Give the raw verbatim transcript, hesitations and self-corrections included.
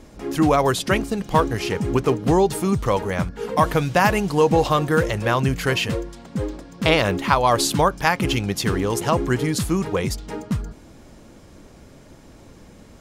Through our strengthened partnership with the World Food Program, are combating global hunger and malnutrition, and how our smart packaging materials help reduce food waste